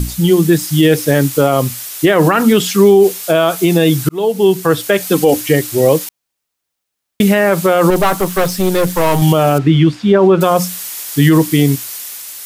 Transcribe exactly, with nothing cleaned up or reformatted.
new this year, and um, yeah, run you through uh, in a global perspective of Jack World. We have uh, Roberto Frassine from uh, the U C L with us, the European